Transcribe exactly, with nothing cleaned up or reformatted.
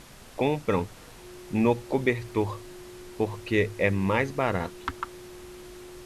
compram no cobertor porque é mais barato.